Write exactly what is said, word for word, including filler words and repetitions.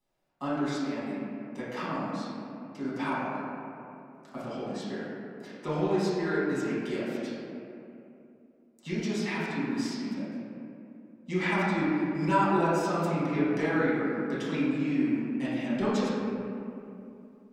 understanding that comes through the power of the Holy Spirit. The Holy Spirit is a gift. You just have to receive it. You have to not let something be a barrier between you and Him. Don't just